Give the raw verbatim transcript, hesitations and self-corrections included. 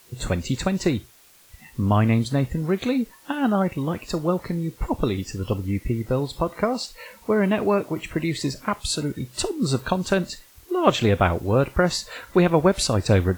twenty twenty. My name's Nathan Wrigley, and I'd like to welcome you properly to the W P Bills podcast. We're a network which produces absolutely tons of content, largely about WordPress. We have a website over at